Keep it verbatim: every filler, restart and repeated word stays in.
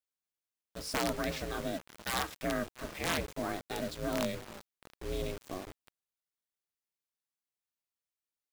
the celebration of it after preparing for it that is really meaningful.